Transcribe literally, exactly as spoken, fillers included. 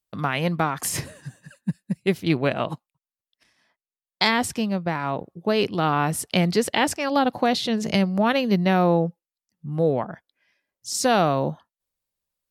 my inbox, if you will, asking about weight loss and just asking a lot of questions and wanting to know more. So